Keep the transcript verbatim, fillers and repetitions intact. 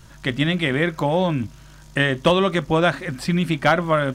que tienen que ver con eh, todo lo que pueda significar